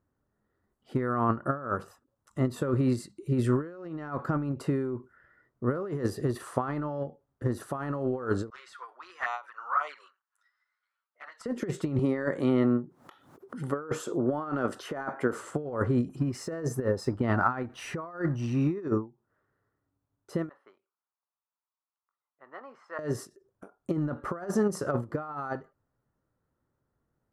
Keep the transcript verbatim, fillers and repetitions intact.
here on earth. And so he's he's really now coming to really his his final his final words, at least what we have in writing. And it's interesting here in verse one of chapter four, he, he says this again, I charge you, Timothy. And then he says, in the presence of God